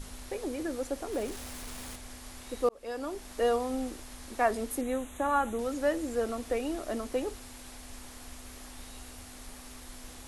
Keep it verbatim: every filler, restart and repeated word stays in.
tem vida, você também. Tipo, eu não... Eu, cara, a gente se viu, sei lá, duas vezes. Eu não tenho... Eu não tenho...